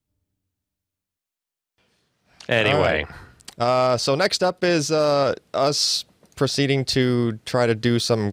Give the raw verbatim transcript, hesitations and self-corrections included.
Anyway. Right. Uh, so next up is uh, us proceeding to try to do some